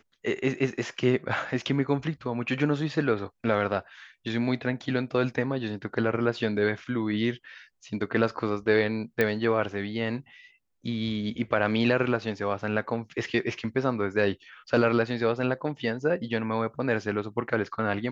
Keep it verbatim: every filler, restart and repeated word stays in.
e- Es, es- es que, es que me conflictúa mucho. Yo no soy celoso, la verdad. Yo soy muy tranquilo en todo el tema. Yo siento que la relación debe fluir, siento que las cosas deben, deben llevarse bien. Y, y para mí la relación se basa en la confianza. Es que, es que empezando desde ahí, o sea, la relación se basa en la confianza y yo no me voy a poner celoso porque hables con alguien